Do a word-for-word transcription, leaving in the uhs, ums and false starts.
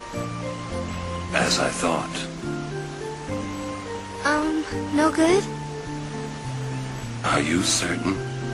As I thought. Um, no good? Are you certain?